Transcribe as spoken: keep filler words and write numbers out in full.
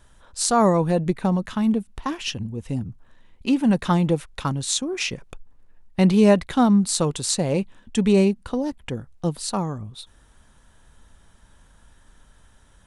Sorrow had become a kind of passion with him, even a kind of connoisseurship, and he had come, so to say, to be a collector of sorrows.